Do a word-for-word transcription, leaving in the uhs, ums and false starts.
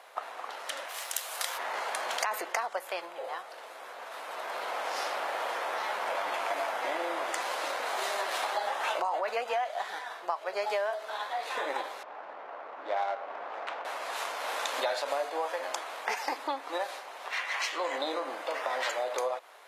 เก้าสิบเก้าเปอร์เซ็นต์อยู่แล้วบอกว่าเยอะๆบอกว่าเยอะๆอย่าอย่าสบายตัวแค่นั้นเนี่ยรุ่นนี้รุ่นต้องการสบายตัว